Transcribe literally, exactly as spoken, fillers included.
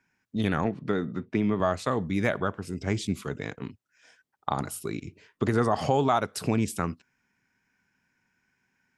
You know, the the theme of our show, be that representation for them, honestly, because there's a whole lot of twenty something